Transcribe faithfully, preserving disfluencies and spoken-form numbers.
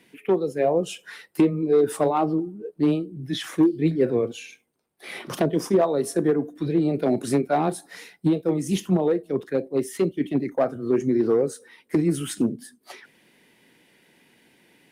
todas elas têm uh, falado em desfibrilhadores. Portanto, eu fui à lei saber o que poderia então apresentar e então existe uma lei, que é o Decreto-Lei cento e oitenta e quatro de dois mil e doze, que diz o seguinte: